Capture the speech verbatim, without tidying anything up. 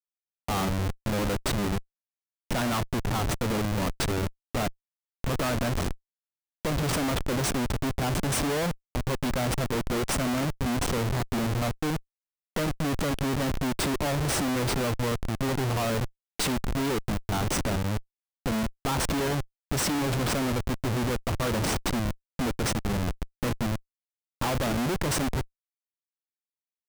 um, in order to sign off the task the way we want to. But regardless, thank you so much for listening to the past this year. I hope you guys have a great summer and stay happy and healthy. Thank you, thank you, thank you to all the seniors who have worked really hard to create the past. Um, from last year, the seniors were some of the people who worked the hardest to make this happen. Thank you. Alba and Lucas and